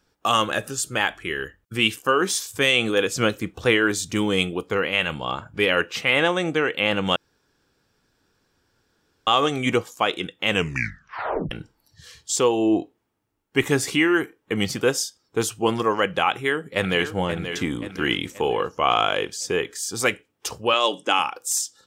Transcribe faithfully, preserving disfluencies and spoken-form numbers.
um, at this map here, the first thing that it seems like the player is doing with their anima, they are channeling their anima, allowing you to fight an enemy. So, because here, I mean, see this? There's one little red dot here, and there's one, and there's, two, and three, and four, five, six. There's like twelve dots.